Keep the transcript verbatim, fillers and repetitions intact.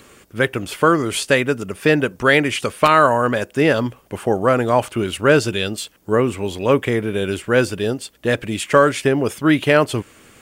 The victims further stated the defendant brandished a firearm at them before running off to his residence. Rose was located at his residence. Deputies charged him with three counts of